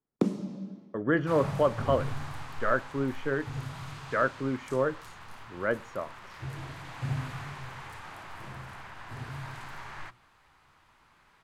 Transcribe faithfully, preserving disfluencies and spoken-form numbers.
Original club colors: dark blue shirt, dark blue shorts, red socks.